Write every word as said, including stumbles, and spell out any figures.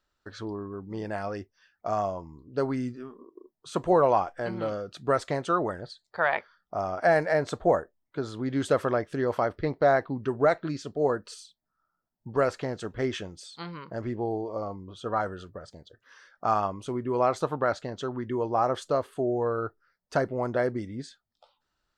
so we're me and Allie, um, that we support a lot, and mm-hmm. uh, it's breast cancer awareness. Correct. Uh, and and support, because we do stuff for like three oh five Pinkback, who directly supports breast cancer patients mm-hmm. and people, um, survivors of breast cancer. Um, so we do a lot of stuff for breast cancer. We do a lot of stuff for type one diabetes.